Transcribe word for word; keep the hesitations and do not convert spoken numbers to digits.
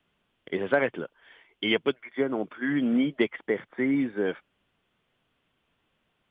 Et ça s'arrête là. Et il n'y a pas de budget non plus, ni d'expertise